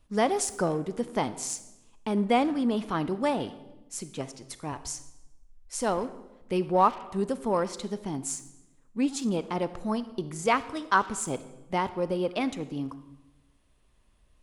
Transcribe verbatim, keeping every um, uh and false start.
"Let us go to the fence, and then we may find a way," suggested Scraps. So they walked through the forest to the fence, reaching it at a point exactly opposite that where they had entered the enclosure.